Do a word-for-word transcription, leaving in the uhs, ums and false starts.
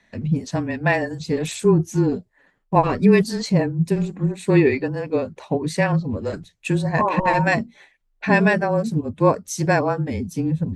品上面卖的那些数字。哇，因为之前就是不是说有一个那个头像什么的，就是还拍卖，拍卖到了什么多少几百万美金什么，